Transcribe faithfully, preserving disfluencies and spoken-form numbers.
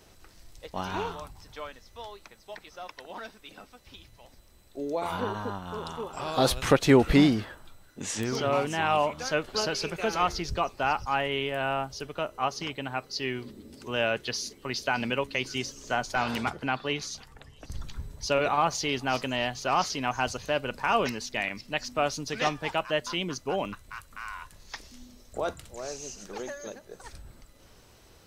If wow. you want to join as full, you can swap yourself for one of the other people. Wow. wow. That's pretty O P. Zoom. So now, so so so because R C's got that, I uh, so because R C, you're gonna have to uh, just probably stand in the middle. Casey, stand on your map for now, please. So R C is now gonna. So R C now has a fair bit of power in this game. Next person to come pick up their team is Born. What? Why is it rigged like this?